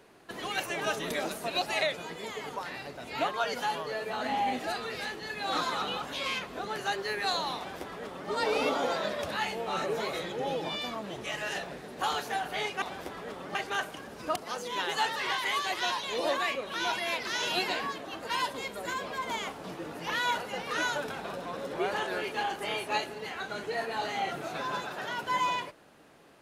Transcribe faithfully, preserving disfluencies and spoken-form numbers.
残りさんじゅうびょうです。残りさんじゅうびょう。ナイスパンチ。いける。倒したら正解。お願いします。膝ついたら正解します。お願い。すみません。膝ついたら正解するね。あとじゅうびょうです。